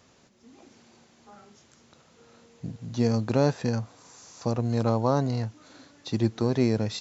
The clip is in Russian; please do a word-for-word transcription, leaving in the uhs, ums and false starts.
география формирования территории россии